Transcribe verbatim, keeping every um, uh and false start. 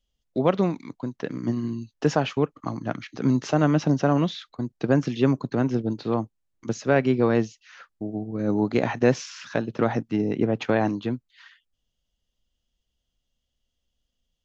وبرضو كنت من تسع شهور، أو لا مش من سنة، مثلا سنة ونص كنت بنزل جيم، وكنت بنزل بانتظام. بس بقى جه جواز و- وجه أحداث خلت الواحد ي- يبعد شوية عن الجيم.